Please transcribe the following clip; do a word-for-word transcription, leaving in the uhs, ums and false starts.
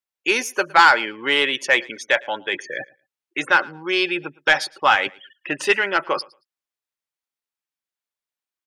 is the value really taking Stefon Diggs here? Is that really the best play, considering I've got